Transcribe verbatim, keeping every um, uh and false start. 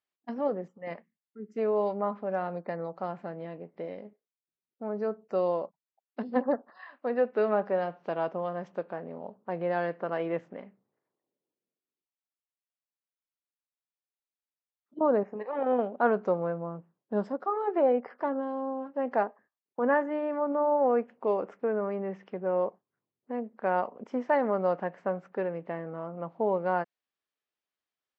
あ、そうですね。一応マフラーみたいなのをお母さんにあげて、もうちょっともうちょっと上手くなったら友達とかにもあげられたらいいですね。そうですね。うんうん、あると思います。でもそこまでいくかな。なんか、同じものを一個作るのもいいんですけど、なんか、小さいものをたくさん作るみたいなの方が